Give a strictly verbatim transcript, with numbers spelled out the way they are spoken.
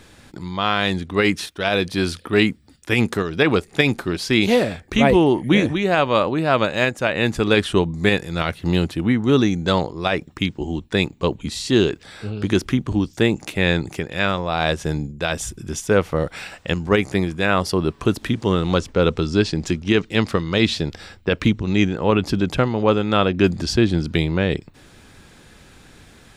minds, great strategists, great thinkers. They were thinkers. See, yeah, people, right. we, yeah. we have a we have an anti-intellectual bent in our community. We really don't like people who think, but we should, mm-hmm. because people who think can can analyze and dis- decipher and break things down, so that it puts people in a much better position to give information that people need in order to determine whether or not a good decision is being made.